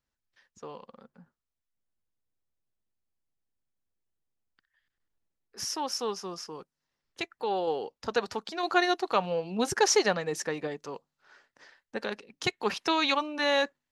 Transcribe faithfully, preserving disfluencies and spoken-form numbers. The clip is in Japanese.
そう。そうそうそうそう。結構、例えば時のオカリナとかも難しいじゃないですか、意外と。だから、け結構人を呼んで